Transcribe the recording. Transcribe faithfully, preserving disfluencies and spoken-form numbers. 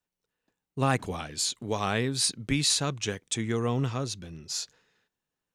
Likewise, wives, be subject to your own husbands,